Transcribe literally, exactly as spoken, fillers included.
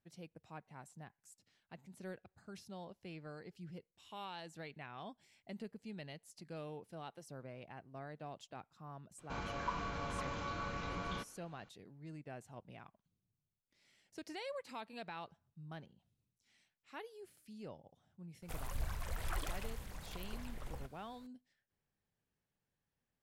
to take the podcast next. I'd consider it a personal favor if you hit pause right now and took a few minutes to go fill out the survey at laradolch.com slash survey. Thank you so much. It really does help me out. So today we're talking about money. How do you feel when you think about it? Excited, ashamed, overwhelmed?